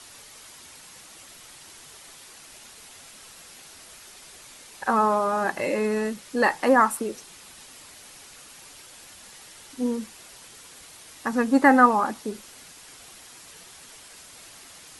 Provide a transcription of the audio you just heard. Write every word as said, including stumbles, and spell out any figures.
اه إيه، لا، اي عصير. مم. عشان في تنوع اكيد.